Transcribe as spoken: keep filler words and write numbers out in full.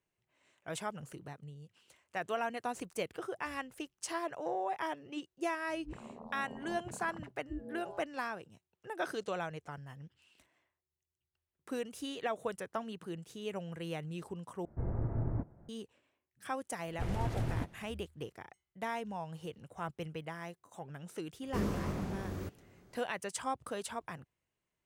เราชอบหนังสือแบบนี้แต่ตัวเราเนี่ยตอนสิบเจ็ดก็คืออ่านฟิกชันโอ้ยอ่านนิยายอ่านเรื่องสั้นเป็นเรื่องเป็นราวอย่างเงี้ยนั่นก็คือตัวเราในตอนนั้นพื้นที่เราควรจะต้องมีพื้นที่โรงเรียนมีคุณครูที่เข้าใจและมอบโอกาสให้เด็กๆอ่ะได้มองเห็นความเป็นไปได้ของหนังสือที่หลากหลายมากเธออาจจะชอบเคยชอบอ่าน